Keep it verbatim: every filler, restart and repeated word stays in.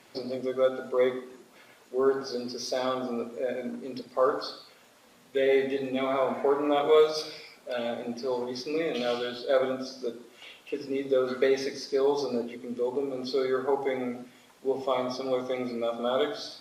and things like that to break words into sounds and, and into parts. They didn't know how important that was uh, until recently, and now there's evidence that kids need those basic skills and that you can build them, and so you're hoping we'll find similar things in mathematics.